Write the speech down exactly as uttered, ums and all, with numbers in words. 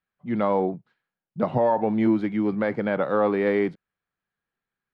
you know, the horrible music you was making at an early age.